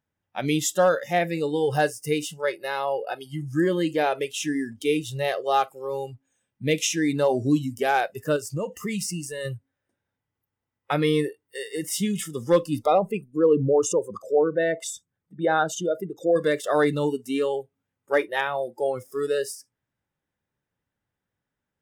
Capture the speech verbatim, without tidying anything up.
I mean, start having a little hesitation right now. I mean, you really got to make sure you're engaged in that locker room. Make sure you know who you got, because no preseason, I mean, it's huge for the rookies, but I don't think really more so for the quarterbacks, to be honest with you. I think the quarterbacks already know the deal right now going through this.